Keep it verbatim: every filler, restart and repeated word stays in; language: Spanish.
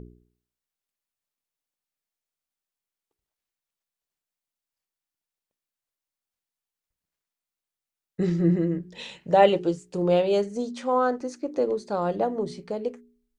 Dale, pues tú me habías dicho antes que te gustaba la música electrónica.